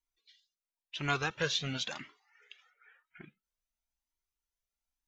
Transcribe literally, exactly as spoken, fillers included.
So now that piston is done.